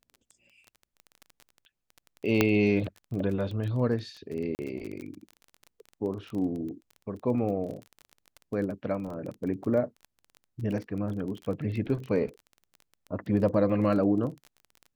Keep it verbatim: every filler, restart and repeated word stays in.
eh, de las mejores eh, por su, por cómo fue la trama de la película. De las que más me gustó al principio fue Actividad Paranormal la uno,